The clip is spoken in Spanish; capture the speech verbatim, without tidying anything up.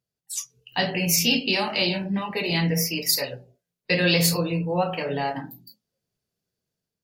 Al principio ellos no querían decírselo, pero les obligó a que hablaran.